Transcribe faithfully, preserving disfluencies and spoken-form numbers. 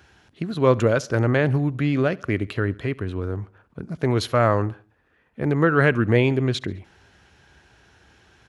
He was well dressed and a man who would be likely to carry papers with him, but nothing was found, and the murder had remained a mystery.